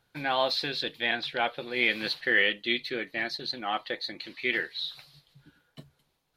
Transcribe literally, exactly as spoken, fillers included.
Analysis advanced rapidly in this period due to advances in optics and computers.